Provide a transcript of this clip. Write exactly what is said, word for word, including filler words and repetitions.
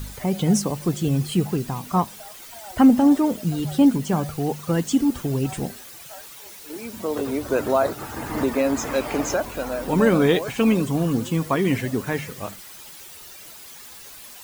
开诊所附近聚会祷告，他们当中以天主教徒和基督徒为主。我们认为生命从母亲怀孕时就开始了。